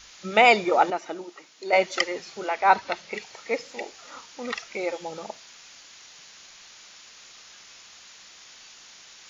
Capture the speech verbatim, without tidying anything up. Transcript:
meglio alla salute leggere sulla carta scritto che su uno schermo, no?